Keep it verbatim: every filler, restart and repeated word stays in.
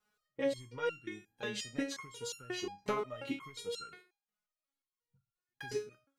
Yes, maybe they should next Christmas special don't make it Christmas Day. Because it